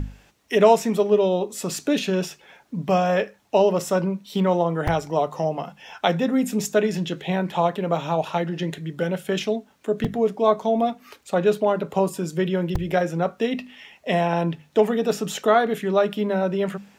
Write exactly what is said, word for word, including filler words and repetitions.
It all seems a little suspicious, but all of a sudden, he no longer has glaucoma. I did read some studies in Japan talking about how hydrogen could be beneficial for people with glaucoma. So I just wanted to post this video and give you guys an update. And don't forget to subscribe if you're liking uh, the information.